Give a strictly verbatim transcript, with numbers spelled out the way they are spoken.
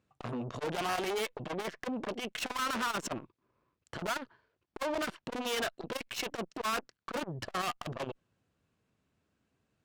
अहं भोजनालये उपवेष्टुं प्रतीक्षमाणः आसम्, तदा पौनःपुन्येन उपेक्षितत्वात् क्रुद्धः अभवम्।